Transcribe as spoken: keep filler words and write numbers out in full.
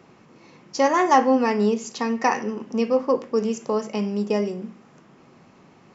Jalan Labu Manis Changkat Neighbourhood Police Post and Media Link